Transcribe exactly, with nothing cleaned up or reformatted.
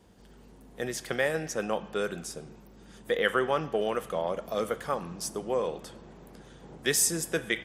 And his commands are not burdensome, for everyone born of God overcomes the world. This is the victory